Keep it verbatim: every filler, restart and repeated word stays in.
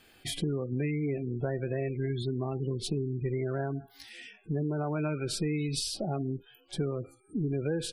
Two of me and David Andrews and my little team getting around. And then when I went overseas um, to a university,